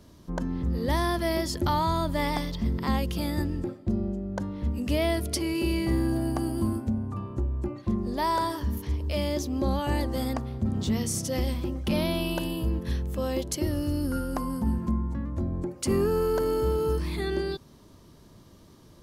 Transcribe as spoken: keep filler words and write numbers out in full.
Love is all that I can give to you. Love is more than just a game for two. Two.